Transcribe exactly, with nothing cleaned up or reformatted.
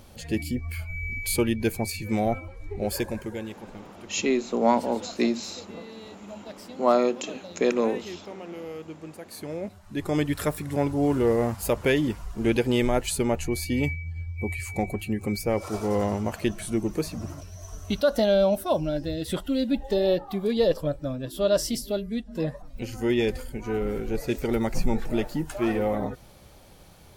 Cette équipe solide défensivement, on sait qu'on peut gagner contre un... She is one of these wild fellows. Dès qu'on met de bonnes actions, dès qu'on met du trafic devant le goal, ça paye. Le dernier match, ce match aussi. Donc il faut qu'on continue comme ça pour euh, marquer le plus de goals possible. Puis toi, t'es en forme, là. Sur tous les buts, tu veux y être maintenant. Soit l'assist, soit le but. Je veux y être. Je, j'essaie de faire le maximum pour l'équipe et... Euh...